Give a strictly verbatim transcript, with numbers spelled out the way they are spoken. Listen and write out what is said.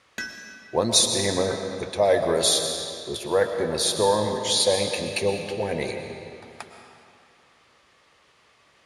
One steamer, the Tigris, was wrecked in a storm which sank and killed twenty.